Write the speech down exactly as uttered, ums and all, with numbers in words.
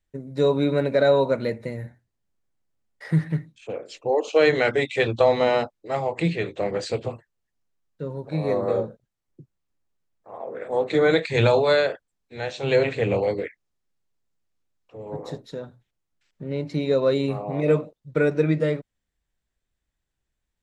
जो भी मन करा वो कर लेते हैं। स्पोर्ट्स भाई मैं भी खेलता हूँ। मैं मैं हॉकी खेलता हूँ वैसे तो। तो हॉकी खेलते हो और आप? हाँ भाई, हॉकी मैंने खेला हुआ है। नेशनल लेवल खेला हुआ है भाई। अच्छा तो अच्छा। नहीं ठीक है भाई, मेरा हाँ। ब्रदर भी था एक,